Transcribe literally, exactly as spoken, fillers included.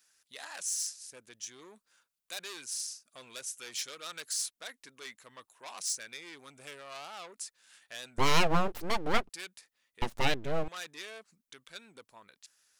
Yes, said the Jew. That is, unless they should unexpectedly come across any when they are out, and they won't neglect it. If they do, my dear, depend upon it.